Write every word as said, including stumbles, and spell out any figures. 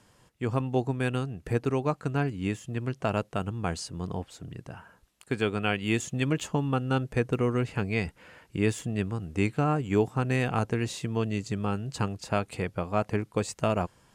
요한복음에는 베드로가 그날 예수님을 따랐다는 말씀은 없습니다. 그저 그날 예수님을 처음 만난 베드로를 향해 예수님은 네가 요한의 아들 시몬이지만 장차 계바가 될 것이다 라고